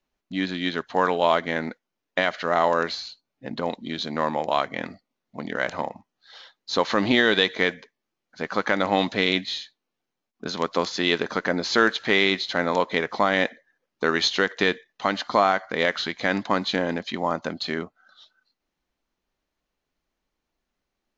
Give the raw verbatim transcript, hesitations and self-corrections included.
use a user portal login after hours and don't use a normal login when you're at home. So from here, they could, if they click on the home page, this is what they'll see. If they click on the search page, trying to locate a client, they're restricted. Punch clock, they actually can punch in if you want them to.